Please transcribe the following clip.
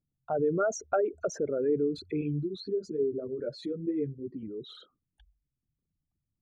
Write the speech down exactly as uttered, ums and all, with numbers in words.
Además hay aserraderos e industrias de elaboración de embutidos.